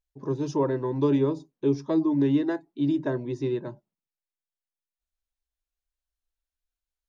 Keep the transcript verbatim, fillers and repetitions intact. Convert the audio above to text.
prozesuaren ondorioz, euskaldun gehienak hiritan bizi dira.